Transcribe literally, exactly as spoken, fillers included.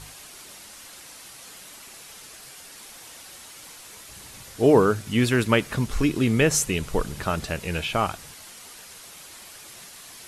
Or users might completely miss the important content in a shot.